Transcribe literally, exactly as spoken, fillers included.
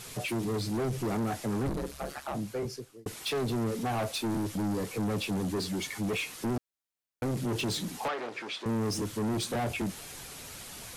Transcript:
was lengthy. I'm not going to read it, but I'm basically changing it now to the uh, Convention and Visitors Commission. Which is quite interesting is that the new statute